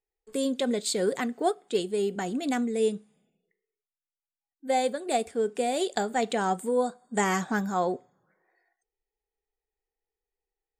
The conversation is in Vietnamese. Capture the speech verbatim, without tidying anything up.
tiên trong lịch sử Anh quốc trị vì bảy mươi năm liền. Về vấn đề thừa kế ở vai trò vua và hoàng hậu.